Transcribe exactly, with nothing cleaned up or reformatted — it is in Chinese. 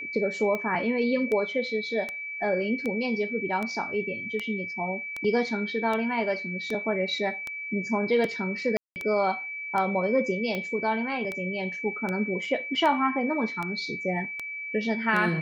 这个说法，因为英国确实是呃领土面积会比较小一点，就是你从一个城市到另外一个城市，或者是你从这个城市的一个呃某一个景点处到另外一个景点处，可能不需不需要花费那么长的时间，就是它